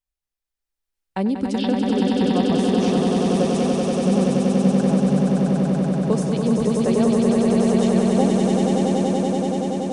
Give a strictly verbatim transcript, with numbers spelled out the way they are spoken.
Они путешествовали по суше, затем по морю. После им предстояло